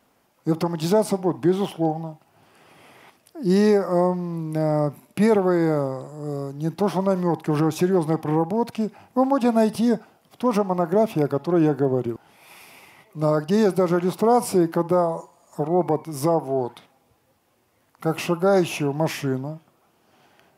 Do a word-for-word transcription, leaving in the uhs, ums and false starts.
И автоматизация будет, безусловно. И э, первые, э, не то что наметки, уже серьезные проработки вы можете найти в той же монографии, о которой я говорил. Где есть даже иллюстрации, когда робот-завод, как шагающая машина,